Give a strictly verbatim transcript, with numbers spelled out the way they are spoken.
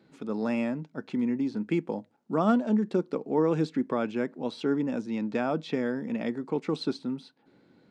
for the land, our communities, and people. Ron undertook the Oral History Project while serving as the endowed chair in agricultural systems